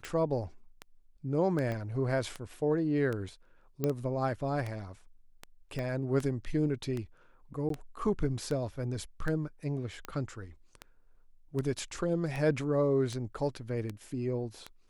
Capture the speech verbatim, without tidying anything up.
trouble. No man who has for forty years lived the life I have can, with impunity, go coop himself in this prim English country, with its trim hedgerows and cultivated fields,